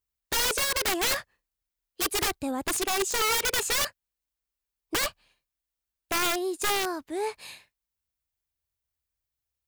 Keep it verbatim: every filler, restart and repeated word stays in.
大丈夫だよ。いつだって私が一緒にやるでしょ。ね。大丈夫。